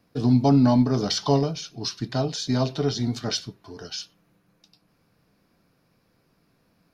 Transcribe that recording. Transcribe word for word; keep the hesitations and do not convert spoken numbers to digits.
Disposa d'un bon nombre d'escoles, hospitals i altres infraestructures.